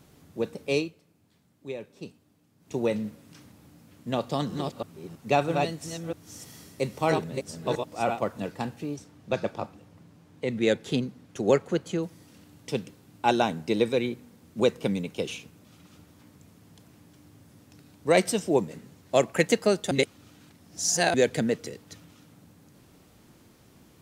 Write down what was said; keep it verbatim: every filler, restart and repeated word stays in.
With eight, we are keen to win not only not governments and parliaments of our partner countries, but the public. And we are keen to work with you to align delivery with communication. Rights of women are critical to so we are committed